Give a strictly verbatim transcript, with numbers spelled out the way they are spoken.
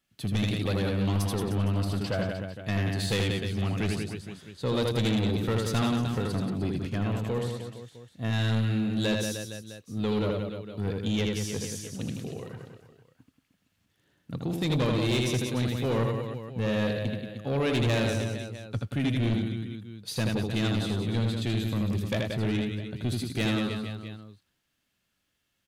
to make it like a monster, one monster track, and to save one prison. So let's begin with the first sound. The first sound will be the piano, of course. And let's load up the E X S twenty-four. The cool thing about the E X S twenty-four that it already has a pretty good sample piano, so we're going to choose from the factory acoustic piano.